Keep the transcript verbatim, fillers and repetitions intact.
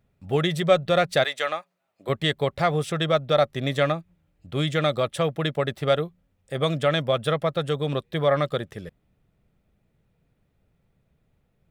ବୁଡ଼ିଯିବା ଦ୍ୱାରା ଚାରି ଜଣ, ଗୋଟିଏ କୋଠା ଭୁଶୁଡ଼ିବା ଦ୍ୱାରା ତିନି ଜଣ, ଦୁଇ ଜଣ ଗଛ ଉପୁଡ଼ି ପଡ଼ିଥିବାରୁ ଏବଂ ଜଣେ ବଜ୍ରପାତ ଯୋଗୁଁ ମୃତ୍ୟୁବରଣ କରିଥିଲେ ।